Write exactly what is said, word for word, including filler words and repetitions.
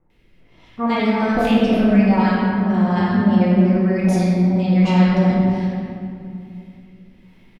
Hi, uh, thank you for bringing up uh, you know, your roots and, and your childhood.